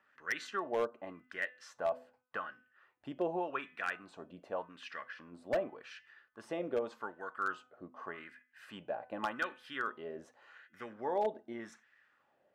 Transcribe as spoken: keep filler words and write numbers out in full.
Brace your work and get stuff done. People who await guidance or detailed instructions languish. The same goes for workers who crave feedback. And my note here is, the world is